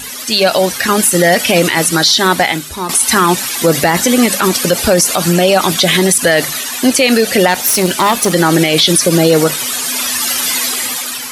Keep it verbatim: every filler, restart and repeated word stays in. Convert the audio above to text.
Dear-old councillor came as Mashaba and Parks Town were battling it out for the post of Mayor of Johannesburg. Mthembu collapsed soon after the nominations for mayor were